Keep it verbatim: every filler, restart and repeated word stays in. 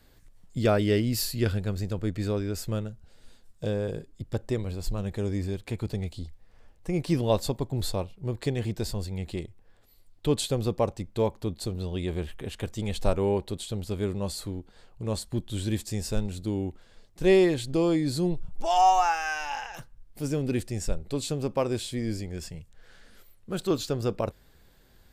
E aí é isso, e arrancamos então para o episódio da semana. Uh, e para temas da semana quero dizer, o que é que eu tenho aqui? Tenho aqui de um lado, só para começar, uma pequena irritaçãozinha que é, todos estamos a parte TikTok, todos estamos ali a ver as cartinhas tarot, todos estamos a ver o nosso, o nosso puto dos drifts insanos do três, dois, um, boa! Fazer um drift insano. Todos estamos a par destes videozinhos assim. Mas todos estamos a par